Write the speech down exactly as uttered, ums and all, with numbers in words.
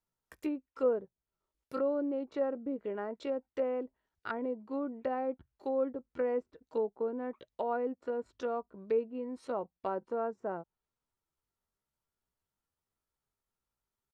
Click कर. Pro nature भिकणांचें तेल आनी good diet cold pressed coconut ऑयलचो stock बेगीन सोंपपाचो आसा.